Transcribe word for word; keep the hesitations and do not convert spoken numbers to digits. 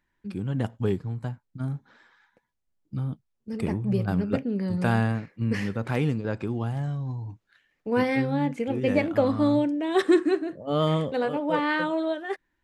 kiểu nó đặc biệt không ta, nó nó Nó đặc kiểu biệt, nó làm là bất ngờ. người ta ừ, người ta thấy là người ta kiểu wow, thì Wow á, cứ chính là kiểu cái vậy. nhẫn cầu ờ hôn đó. ờ, là là nó ờ, ờ, ờ. wow luôn á.